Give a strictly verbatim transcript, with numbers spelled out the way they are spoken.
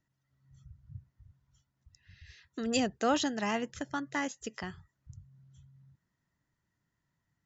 Мне тоже нравится фантастика.